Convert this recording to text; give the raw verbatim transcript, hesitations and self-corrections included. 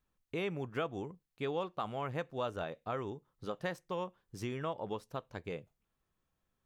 এই মুদ্ৰাবোৰ কেৱল তামৰহে পোৱা যায় আৰু যথেষ্ট জীৰ্ণ অৱস্থাত থাকে।